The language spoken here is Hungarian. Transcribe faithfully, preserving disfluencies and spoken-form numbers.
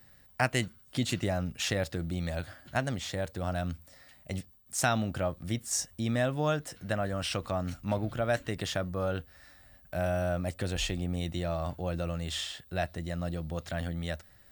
hát egy kicsit ilyen sértőbb e-mail. Hát nem is sértő, hanem egy számunkra vicc e-mail volt, de nagyon sokan magukra vették, és ebből um, egy közösségi média oldalon is lett egy ilyen nagyobb botrány, hogy miért